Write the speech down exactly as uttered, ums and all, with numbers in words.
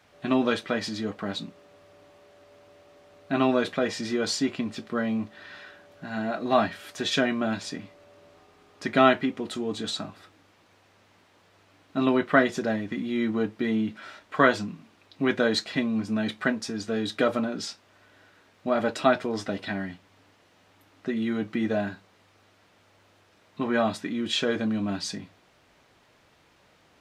in all those places you are present, in all those places you are seeking to bring uh, life, to show mercy, to guide people towards yourself. And Lord, we pray today that you would be present with those kings and those princes, those governors, whatever titles they carry, that you would be there. Lord, we ask that you would show them your mercy.